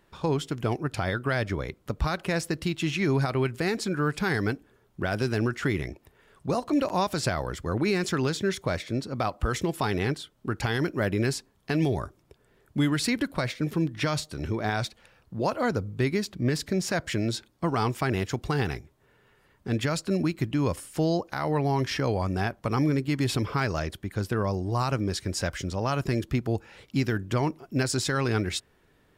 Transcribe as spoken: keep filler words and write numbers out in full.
host of Don't Retire, Graduate, the podcast that teaches you how to advance into retirement rather than retreating. Welcome to Office Hours, where we answer listeners' questions about personal finance, retirement readiness, and more. We received a question from Justin who asked, what are the biggest misconceptions around financial planning? And Justin, we could do a full hour-long show on that, but I'm going to give you some highlights because there are a lot of misconceptions, a lot of things people either don't necessarily understand